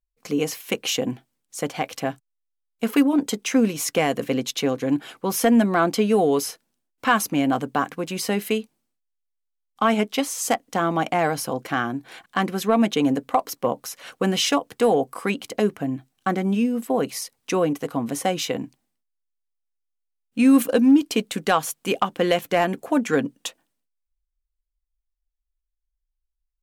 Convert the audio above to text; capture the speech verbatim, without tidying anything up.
as fiction, said Hector. If we want to truly scare the village children, we'll send them round to yours. Pass me another bat, would you, Sophie? I had just set down my aerosol can and was rummaging in the props box when the shop door creaked open and a new voice joined the conversation. You've omitted to dust the upper left-hand quadrant.